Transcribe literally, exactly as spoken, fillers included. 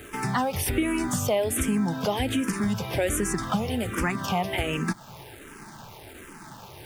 Our experienced sales team will guide you through the process of owning a great campaign.